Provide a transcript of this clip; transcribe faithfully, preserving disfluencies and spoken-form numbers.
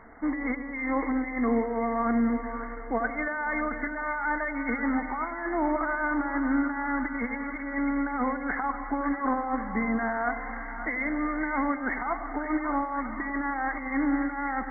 به يؤمنون وإذا يتلى عليهم قالوا آمنا به إنه الحق من ربنا إنه الحق من ربنا إنا